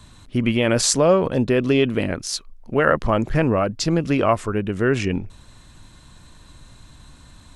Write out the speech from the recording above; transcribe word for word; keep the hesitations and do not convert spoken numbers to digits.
He began a slow and deadly advance, whereupon Penrod timidly offered a diversion.